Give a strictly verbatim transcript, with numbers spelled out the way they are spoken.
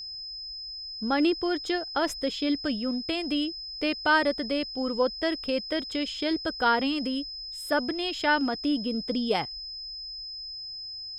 मणिपुर च हस्तशिल्प यूनटें दी ते भारत दे पूर्वोत्तर खेतर च शिल्पकारें दी सभनें शा मती गिनतरी ऐ।